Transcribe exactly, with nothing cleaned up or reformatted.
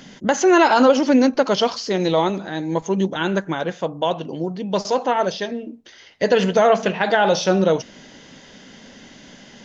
بس انا لا، انا بشوف ان انت كشخص يعني لو عن... يعني المفروض يبقى عندك معرفه ببعض الامور دي ببساطه، علشان انت مش بتعرف في الحاجه علشان